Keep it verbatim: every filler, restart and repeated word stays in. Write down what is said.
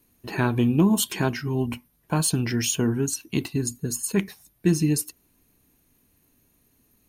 Having no scheduled passenger service, it is the sixth busiest